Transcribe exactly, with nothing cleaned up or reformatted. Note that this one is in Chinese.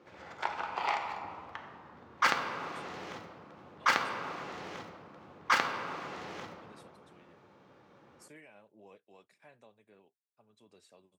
小组作业。虽然我我看到那个他们做的小组